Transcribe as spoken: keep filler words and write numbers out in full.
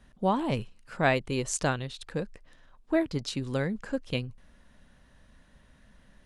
"Why?" cried the astonished cook. "Where did you learn cooking?"